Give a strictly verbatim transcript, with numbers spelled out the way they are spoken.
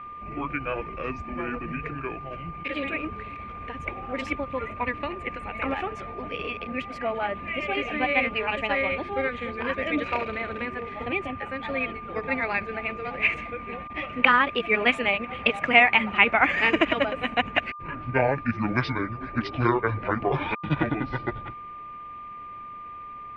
working out as the way that we can go home. What are you doing? That's all. Where did people pull this on their phones? It does not say on that. On the phones, it, we're supposed to go uh, this way, this way, but then we were on a train that going this way. We're on a train this way, so we just follow the man. The man said, the man said, essentially, we're putting our lives in the hands of others. God, if you're listening, it's Claire and Piper. And help us. God, if you're listening, it's Claire and Piper. Help us.